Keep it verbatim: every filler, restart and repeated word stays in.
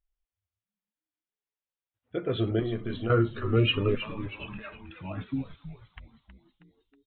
That doesn't mean if there's no commercial use of devices